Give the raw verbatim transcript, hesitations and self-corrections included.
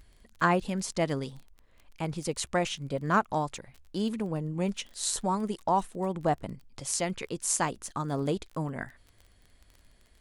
eyed him steadily, and his expression did not alter even when Wrench swung the off-world weapon to center its sights on the late owner.